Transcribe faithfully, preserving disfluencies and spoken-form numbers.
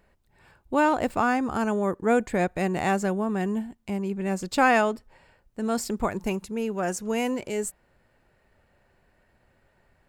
Well, if I'm on a road trip and as a woman and even as a child, the most important thing to me was when is